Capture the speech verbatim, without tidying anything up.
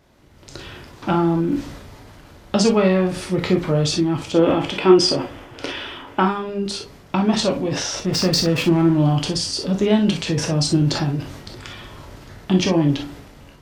um, as a way of recuperating after, after cancer. And I met up with the Association of Animal Artists at the end of two thousand ten and joined.